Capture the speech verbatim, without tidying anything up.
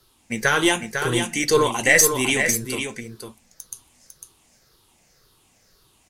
in Italia, in Italia con il titolo Ad est di Rio Pinto.